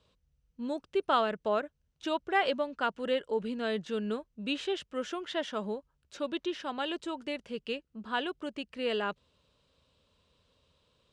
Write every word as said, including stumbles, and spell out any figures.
মুক্তি পাওয়ার পর চোপড়া এবং কাপুরের অভিনয়ের জন্য বিশেষ প্রশংসা সহ ছবিটি সমালোচকদের থেকে ভাল প্রতিক্রিয়া লাভ করে।